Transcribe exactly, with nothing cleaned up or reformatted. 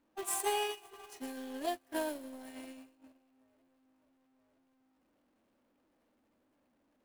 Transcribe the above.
I seem to look away.